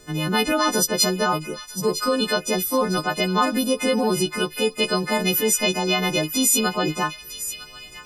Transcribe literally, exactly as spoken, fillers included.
Ne hai mai provato Special Dog? Bocconi cotti al forno, patè morbidi e cremosi, crocchette con carne fresca italiana di altissima qualità.